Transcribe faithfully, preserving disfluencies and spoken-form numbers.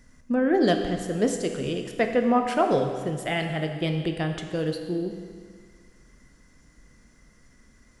Marilla pessimistically expected more trouble since Anne had again begun to go to school.